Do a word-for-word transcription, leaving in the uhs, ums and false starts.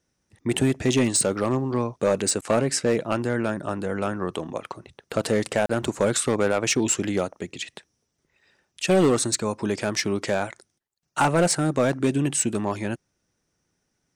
میتونید پیج اینستاگراممون رو به آدرس فارکس وی آندرلاین آندرلاین رو دنبال کنید تا ترید کردن تو فارکس رو به روش اصولی یاد بگیرید. چرا درست نیست که با پول کم شروع کرد؟ اول از همه باید بدونید سود ماهیانه